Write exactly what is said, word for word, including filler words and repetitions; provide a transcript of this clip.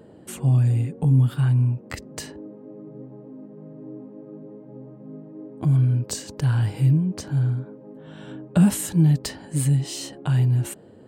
voll umrankt. Und dahinter öffnet sich eine